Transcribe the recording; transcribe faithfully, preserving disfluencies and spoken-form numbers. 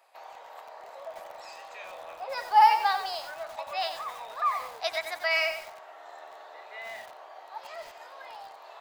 It's a bird, Mommy. I think. It's a bird.